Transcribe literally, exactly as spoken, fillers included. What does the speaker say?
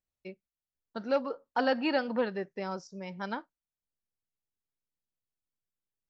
मतलब अलग ही रंग भर देते हैं उसमें, है ना।